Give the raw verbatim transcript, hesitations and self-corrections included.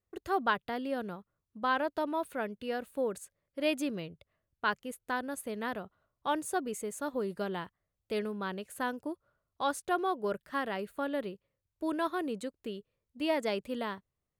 ଚତୁର୍ଥ battalion, ବାରତମ frontier force regiment Pakistan ସେନାର ଅଂଶବିଶେଷ ହୋଇଗଲା, ତେଣୁ ମାନେକ୍‌ଶାଙ୍କୁ ଅଷ୍ଟମ ଗୋର୍ଖା ରାଇଫଲରେ ପୁନଃନିଯୁକ୍ତି ଦିଆଯାଇଥିଲା।